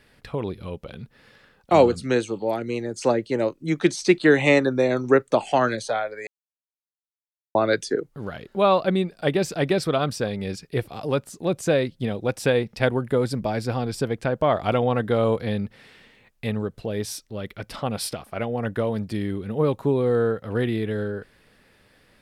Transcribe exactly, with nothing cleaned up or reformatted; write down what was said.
totally open. Oh, um, it's miserable. I mean, it's like, you know, you could stick your hand in there and rip the harness out of the wanted to. Right. Well, I mean, I guess I guess what I'm saying is if uh, let's let's say, you know, let's say Tedward goes and buys a Honda Civic Type R. I don't want to go and and replace like a ton of stuff. I don't want to go and do an oil cooler, a radiator,